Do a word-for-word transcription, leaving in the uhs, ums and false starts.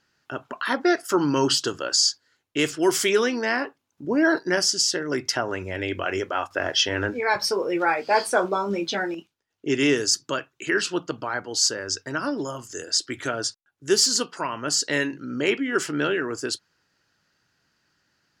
Uh, but I bet for most of us, if we're feeling that, we aren't necessarily telling anybody about that, Shannon. You're absolutely right. That's a lonely journey. It is, but here's what the Bible says, and I love this because this is a promise, and maybe you're familiar with this.